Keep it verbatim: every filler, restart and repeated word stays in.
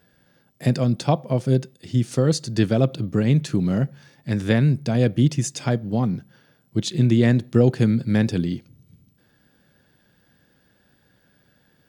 And on top of it, he first developed a brain tumor and then diabetes type one, which in the end broke him mentally.